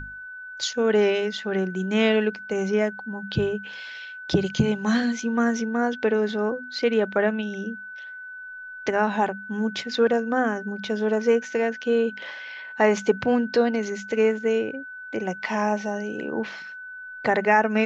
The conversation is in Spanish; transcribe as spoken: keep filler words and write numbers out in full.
sobre, sobre el dinero, lo que te decía, como que quiere que dé más y más y más, pero eso sería para mí trabajar muchas horas más, muchas horas extras que a este punto, en ese estrés de, de la casa, de uf, cargarme